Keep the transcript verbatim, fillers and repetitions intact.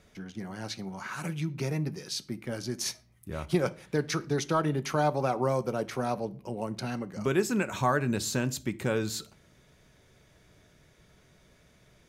you know, asking, well, how did you get into this? Because it's, yeah. you know, they're tr- they're starting to travel that road that I traveled a long time ago. But isn't it hard in a sense because